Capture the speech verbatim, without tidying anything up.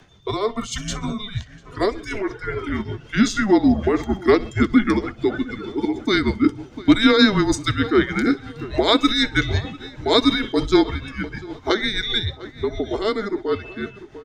ಅದಾದ್ಮೇಲೆ ಶಿಕ್ಷಣದಲ್ಲಿ ಕ್ರಾಂತಿ ಮಾಡ್ತೀವಿ ಅಂತ ಹೇಳೋದು ಕೇಜ್ರಿವಾಲ್ ಅವರು ಮಾಡಿರುವ ಕ್ರಾಂತಿಯನ್ನ ಹೇಳೋದಕ್ಕೆ ನಾವು ಬಂದಿರೋದು. ಅದರ ಅರ್ಥ ಏನಂದ್ರೆ ಪರ್ಯಾಯ ವ್ಯವಸ್ಥೆ ಬೇಕಾಗಿದೆ, ಮಾದರಿ ಡೆಲ್ಲಿ ಮಾದರಿ ಪಂಜಾಬ್ ರೀತಿಯಲ್ಲಿ. ಹಾಗೆ ಇಲ್ಲಿ ನಮ್ಮ ಮಹಾನಗರ ಪಾಲಿಕೆ